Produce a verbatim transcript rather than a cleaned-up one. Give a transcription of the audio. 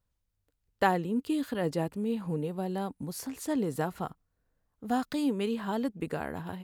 تعلیم کے اخراجات میں ہونے والا مسلسل اضافہ واقعی میری حالت بگاڑ رہا ہے۔